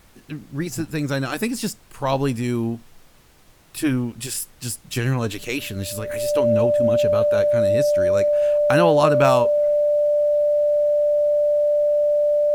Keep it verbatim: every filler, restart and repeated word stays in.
recent things I know. I think it's just probably due to just just general education. It's just like I just don't know too much about that kind of history. Like I know a lot about